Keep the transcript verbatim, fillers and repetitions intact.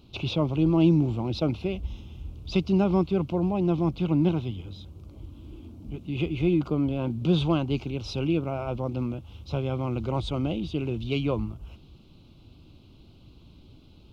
qui sont vraiment émouvants. Et ça me fait... C'est une aventure pour moi, une aventure merveilleuse. J'ai eu comme un besoin d'écrire ce livre avant de me... Vous savez, avant le grand sommeil, c'est Le vieil homme.